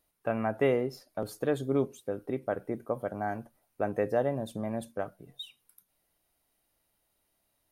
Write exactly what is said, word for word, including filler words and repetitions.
Tanmateix, els tres grups del tripartit governant plantejaren esmenes pròpies.